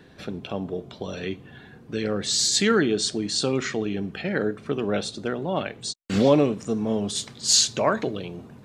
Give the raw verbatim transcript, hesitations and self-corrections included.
and tumble play, they are seriously socially impaired for the rest of their lives. One of the most startling